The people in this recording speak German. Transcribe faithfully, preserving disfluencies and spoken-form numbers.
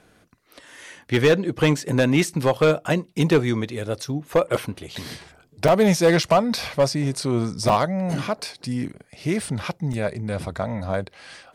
Wir werden übrigens in der nächsten Woche ein Interview mit ihr dazu veröffentlichen. Da bin ich sehr gespannt, was sie hier zu sagen hat. Die Häfen hatten ja in der Vergangenheit